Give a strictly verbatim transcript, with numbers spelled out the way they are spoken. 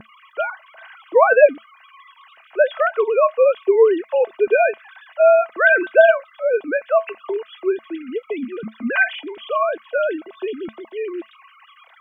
Right then, let's crack on with our first story of the day. Uh, Ramsdale has met up, of course, with the England national side. Uh, you can see Mister Hughes